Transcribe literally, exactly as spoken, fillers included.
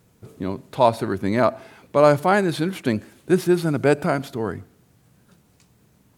you know, toss everything out. But I find this interesting. This isn't a bedtime story.